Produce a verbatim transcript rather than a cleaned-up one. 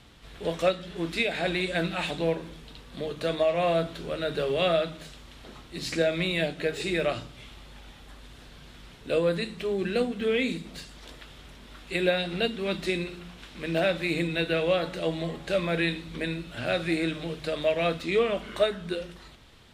وقد أتيح لي أن أحضر مؤتمرات وندوات إسلامية كثيرة، لوددت لو دعيت إلى ندوة من هذه الندوات أو مؤتمر من هذه المؤتمرات يعقد